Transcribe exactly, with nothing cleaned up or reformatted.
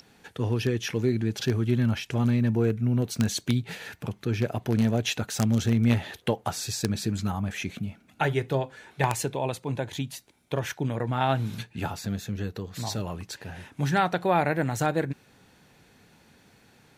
toho, že je člověk dvě, tři hodiny naštvaný nebo jednu noc nespí, protože a poněvadž, tak samozřejmě to asi si myslím známe všichni. A je to, dá se to alespoň tak říct, trošku normální? Já si myslím, že je to zcela no. lidské. Možná taková rada na závěr.